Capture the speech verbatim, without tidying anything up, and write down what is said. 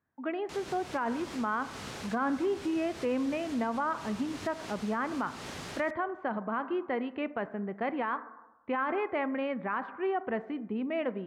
ઓગણીસો ચાલીસમાં ગાંધીજીએ તેમને નવા અહિંસક અભિયાનમાં પ્રથમ સહભાગી તરીકે પસંદ કર્યા ત્યારે તેમણે રાષ્ટ્રીય પ્રસિદ્ધિ મેળવી.